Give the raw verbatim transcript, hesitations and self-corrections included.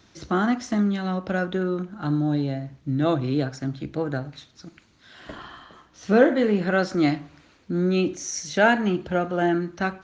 Spánek jsem měla opravdu a moje nohy, jak jsem ti povedal, svrbily hrozně. Nic, žádný problém, tak